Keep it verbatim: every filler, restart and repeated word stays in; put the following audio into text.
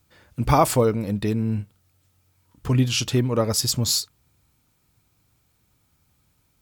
ein paar Folgen, in denen politische Themen oder Rassismus